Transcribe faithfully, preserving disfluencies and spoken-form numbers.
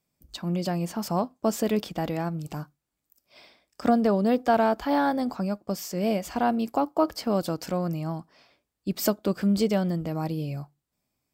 정류장에 서서 버스를 기다려야 합니다. 그런데 오늘따라 타야 하는 광역버스에 사람이 꽉꽉 채워져 들어오네요. 입석도 금지되었는데 말이에요.